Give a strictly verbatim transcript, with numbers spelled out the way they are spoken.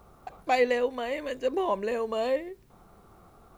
ไปเร็วไหมมันจะผอมเร็วไหม